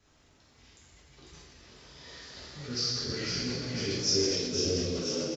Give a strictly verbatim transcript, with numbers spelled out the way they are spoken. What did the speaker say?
Расскажи рецепт блина.